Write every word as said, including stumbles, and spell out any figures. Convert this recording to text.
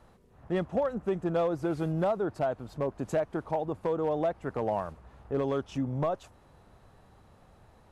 The important thing to know is there's another type of smoke detector called a photoelectric alarm. It alerts you much